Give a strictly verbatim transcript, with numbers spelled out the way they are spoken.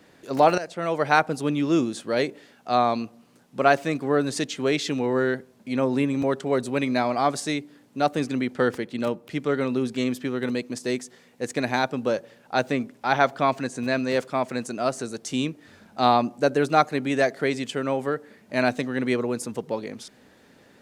A lot of that turnover happens when you lose, right? Um, but I think we're in the situation where we're, you know, leaning more towards winning now. And obviously, nothing's going to be perfect. You know, people are going to lose games. People are going to make mistakes. It's going to happen. But I think I have confidence in them. They have confidence in us as a team, um, that there's not going to be that crazy turnover. And I think we're going to be able to win some football games.